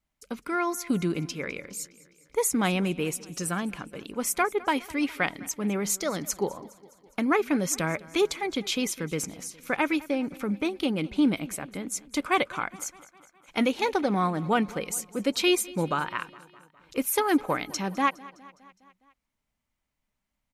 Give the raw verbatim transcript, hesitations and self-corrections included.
of girls who do interiors. This Miami-based design company was started by three friends when they were still in school. And right from the start, they turned to Chase for business for everything from banking and payment acceptance to credit cards. And they handle them all in one place with the Chase mobile app. It's so important to have that